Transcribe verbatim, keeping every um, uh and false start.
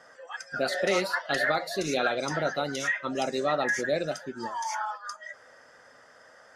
Després es va exiliar a la Gran Bretanya amb l'arribada al poder de Hitler.